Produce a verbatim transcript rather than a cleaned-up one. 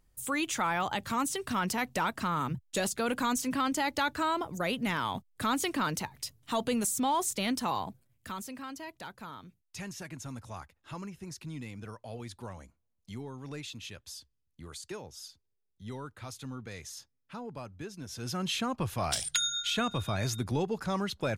Free trial at constant contact dot com. Just go to constant contact dot com right now. Constant Contact, helping the small stand tall. constant contact dot com. Ten seconds on the clock. How many things can you name that are always growing? Your relationships, your skills, your customer base. How about businesses on Shopify? Shopify is the global commerce platform